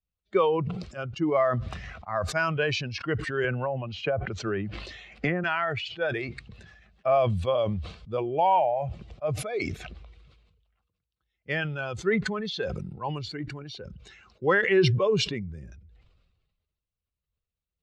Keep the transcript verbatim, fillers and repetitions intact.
Go uh, to our, our foundation scripture in Romans chapter three in our study of um, the law of faith. In uh, three twenty-seven, Romans three twenty-seven, where is boasting then?